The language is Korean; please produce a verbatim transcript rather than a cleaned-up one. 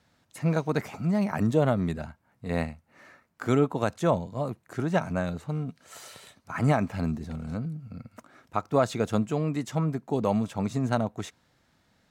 생각보다 굉장히 안전합니다. 예. 그럴 것 같죠? 어, 그러지 않아요. 손 많이 안 타는데 저는. 음. 박도아 씨가 전 쫑디 처음 듣고 너무 정신사납고